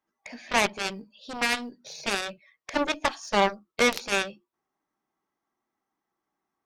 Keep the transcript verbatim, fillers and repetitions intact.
cyffredin, hunan-lle, cymdeithasol, y lle.